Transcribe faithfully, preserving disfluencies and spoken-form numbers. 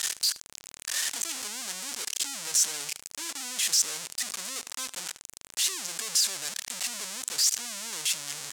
tips. I think the woman did it heedlessly, ungraciously, to provoke Papa. She was a good servant and had been with us three years, you know.